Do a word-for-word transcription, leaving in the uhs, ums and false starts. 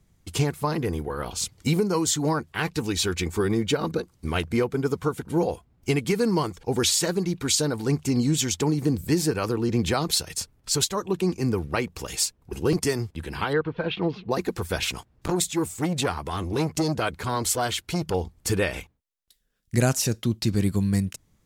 you can't find anywhere else, even those who aren't actively searching for a new job but might be open to the perfect role. In a given month, over seventy percent of LinkedIn users don't even visit other leading job sites. So start looking in the right place. With LinkedIn, you can hire professionals like a professional. Post your free job on linkedin dot com slash people today. Grazie a tutti per i commenti.